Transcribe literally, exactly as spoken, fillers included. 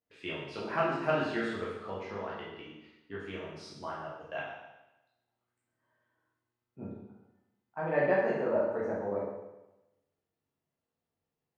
feeling. So how does how does your sort of cultural identity, your feelings line up with that? Hmm. I mean, I definitely feel that, for example, like